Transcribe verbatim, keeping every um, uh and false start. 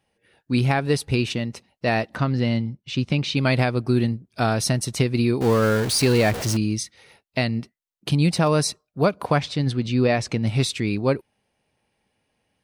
We have this patient that comes in, she thinks she might have a gluten uh, sensitivity or celiac disease. And can you tell us, what questions would you ask in the history? What